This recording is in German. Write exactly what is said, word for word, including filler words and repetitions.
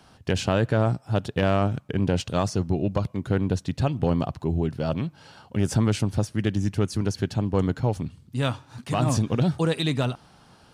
Der Schalker hat er in der Straße beobachten können, dass die Tannenbäume abgeholt werden. Und jetzt haben wir schon fast wieder die Situation, dass wir Tannenbäume kaufen. Ja, genau. Wahnsinn, oder? Oder illegal